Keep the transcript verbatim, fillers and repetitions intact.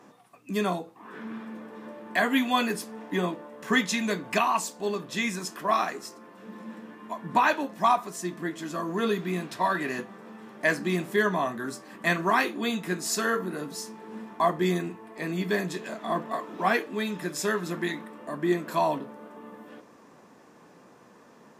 you know, everyone that's, you know, preaching the gospel of Jesus Christ. Bible prophecy preachers are really being targeted as being fearmongers, and right-wing conservatives are being and evangel are, are right-wing conservatives are being are being called